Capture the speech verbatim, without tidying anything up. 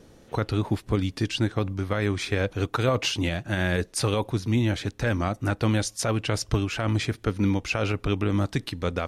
Układ ruchów politycznych odbywają się rokrocznie. Co roku zmienia się temat, natomiast cały czas poruszamy się w pewnym obszarze problematyki badawczej.